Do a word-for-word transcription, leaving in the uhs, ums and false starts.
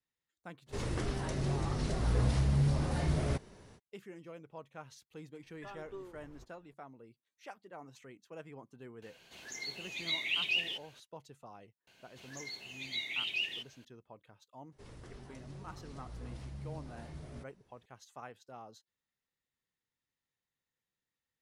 Thank you. If you're enjoying the podcast, please make sure you share it with your friends, tell your family, shout it down the streets, whatever you want to do with it. If you're listening on Apple or Spotify, that is the most used app to listen to the podcast on. It would mean a massive amount to me if you go on there and rate the podcast five stars.